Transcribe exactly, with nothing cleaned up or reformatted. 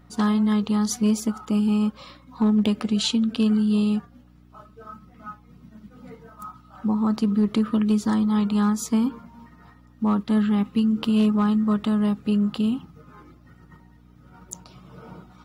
Design ideas ले सकते हैं होम डेकोरेशन के लिए। बहुत ही ब्यूटीफुल डिज़ाइन आइडियाज़ है बॉटल रैपिंग के, वाइन बॉटल रैपिंग के।